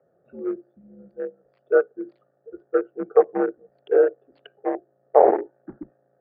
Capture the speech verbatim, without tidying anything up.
That is especially covered in statistical